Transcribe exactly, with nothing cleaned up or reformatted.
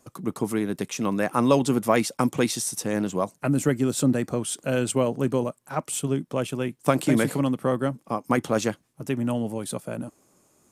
recovery and addiction on there, and loads of advice and places to turn as well. And there's regular Sunday posts as well. Lee Butler, absolute pleasure, Lee. Thank you, Thanks Mick. for coming on the programme. Uh, my pleasure. I'll do my normal voice off air now.